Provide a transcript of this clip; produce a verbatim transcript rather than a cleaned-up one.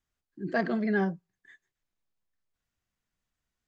Está combinado.